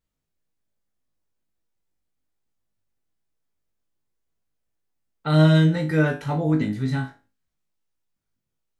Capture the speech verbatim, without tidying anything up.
嗯、那个唐伯虎点秋香。